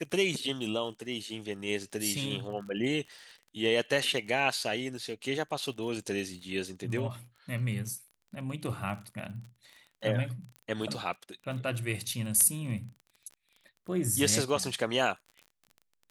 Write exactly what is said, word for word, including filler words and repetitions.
três dias em Milão, três dias em Veneza, três dias em Sim. Roma ali, e aí até chegar, sair, não sei o que, já passou doze, treze dias, entendeu? Nó, é mesmo. É muito rápido, cara. É, Também é muito quando, rápido. quando tá divertindo assim, ué. Pois E é, vocês gostam cara. de caminhar?